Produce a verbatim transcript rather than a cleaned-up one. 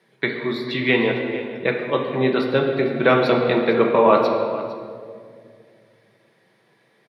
Pychu zdziwienia, jak od niedostępnych bram zamkniętego pałacu.